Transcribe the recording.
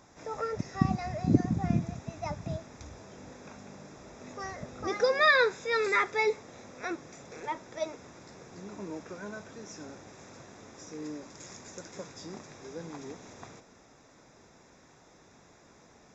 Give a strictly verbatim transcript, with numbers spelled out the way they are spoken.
Mais comment on fait? On appelle... On appelle... Non, mais on peut rien appeler, ça. C'est cette partie des animaux.